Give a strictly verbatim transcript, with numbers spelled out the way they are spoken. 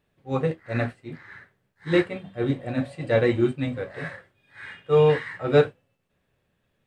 वो है N F C. लेकिन अभी एन एफ सी ज़्यादा यूज़ नहीं करते, तो अगर